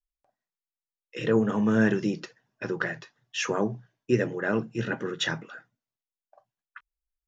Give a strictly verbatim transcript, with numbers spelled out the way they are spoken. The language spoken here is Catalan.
Era un home erudit, educat, suau i de moral irreprotxable.